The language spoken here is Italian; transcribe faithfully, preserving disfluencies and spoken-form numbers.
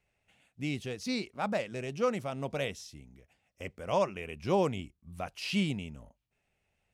Dice, sì, vabbè, le regioni fanno pressing, e però le regioni vaccinino.